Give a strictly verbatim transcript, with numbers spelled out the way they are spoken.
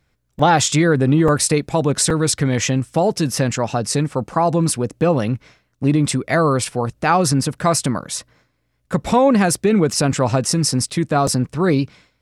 Last year, the New York State Public Service Commission faulted Central Hudson for problems with billing, leading to errors for thousands of customers. Capone has been with Central Hudson since two thousand three,